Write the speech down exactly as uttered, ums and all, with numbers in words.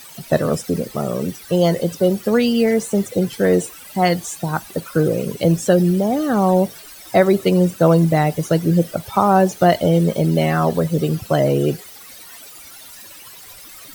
federal student loans. And it's been three years since interest had stopped accruing. And so now everything is going back. It's like we hit the pause button and now we're hitting play.